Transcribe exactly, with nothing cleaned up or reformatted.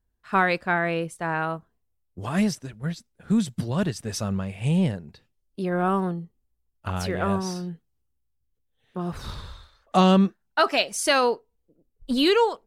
Harikari style. Why is that? Where's whose blood is this on my hand? Your own. It's uh, your yes. own. Oh. Um. Okay, so you don't